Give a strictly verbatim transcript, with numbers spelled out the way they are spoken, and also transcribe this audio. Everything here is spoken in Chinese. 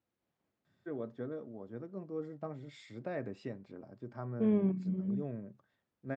是我觉得我觉得更多是当时时代的限制了，就他们只能嗯嗯。用